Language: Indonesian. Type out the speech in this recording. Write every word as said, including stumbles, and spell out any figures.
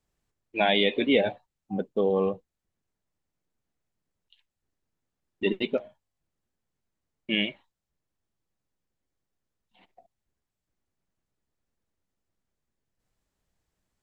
Nah, ya itu dia. Betul. Jadi kok, hmm,